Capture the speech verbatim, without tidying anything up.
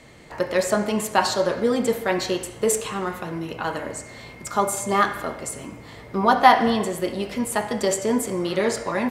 But there's something special that really differentiates this camera from the others. It's called snap focusing. And what that means is that you can set the distance in meters or in